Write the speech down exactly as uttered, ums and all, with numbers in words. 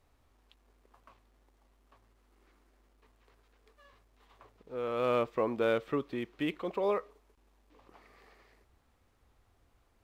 uh, from the Fruity Peak controller.